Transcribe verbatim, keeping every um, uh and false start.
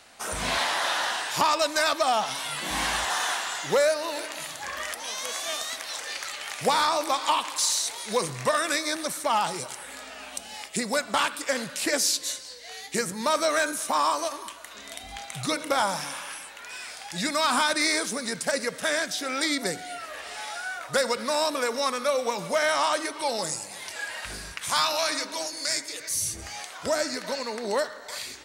Holla never. Well, while the ox was burning in the fire, he went back and kissed his mother and father goodbye. You know how it is when you tell your parents you're leaving. They would normally want to know, well, where are you going? How are you going to make it? Where are you going to work?